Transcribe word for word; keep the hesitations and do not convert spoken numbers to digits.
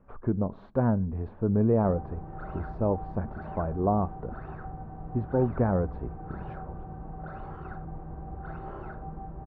could not stand his familiarity, his self-satisfied laughter, his vulgarity,